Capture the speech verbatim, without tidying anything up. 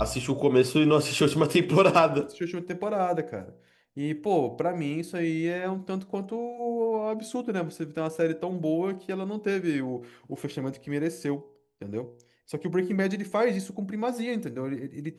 assistiu o começo e não assistiu a última temporada. Assistiu a última temporada, cara. E, pô, pra mim isso aí é um tanto quanto absurdo, né? Você tem uma série tão boa que ela não teve o, o fechamento que mereceu, entendeu? Só que o Breaking Bad ele faz isso com primazia, entendeu? Ele, ele,